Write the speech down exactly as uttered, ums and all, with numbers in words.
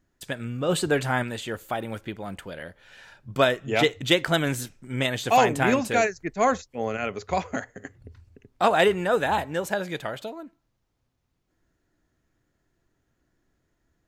spent most of their time this year fighting with people on Twitter. But yeah. J- Jake Clemens managed to oh, find time Neil's to... Nils got his guitar stolen out of his car. Oh, I didn't know that. Nils had his guitar stolen?